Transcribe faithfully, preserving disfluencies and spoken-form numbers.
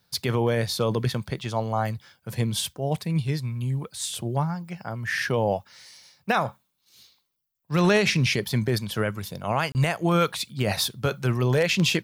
giveaway, so there'll be some pictures online of him sporting his new swag, I'm sure. Now, relationships in business are everything, all right? Networks, yes, but the relationship